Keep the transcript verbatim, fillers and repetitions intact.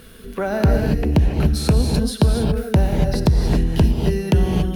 bright. Consultants work fast. Keep it on